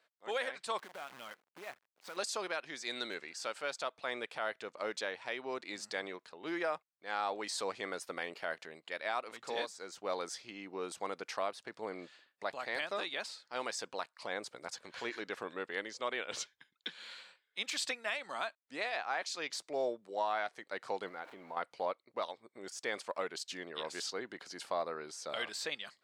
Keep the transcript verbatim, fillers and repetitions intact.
But okay. We're here to talk about Nope. Yeah. So let's talk about who's in the movie. So first up, playing the character of O J Haywood is mm-hmm. Daniel Kaluuya. Now, we saw him as the main character in Get Out, of we course, did. as well as he was one of the tribespeople in Black, Black Panther. Panther. Yes. I almost said Black Klansman. That's a completely different movie, and he's not in it. Interesting name, right? Yeah, I actually explore why I think they called him that in my plot. Well, it stands for Otis Junior, yes. obviously, because his father is... Uh, Otis Senior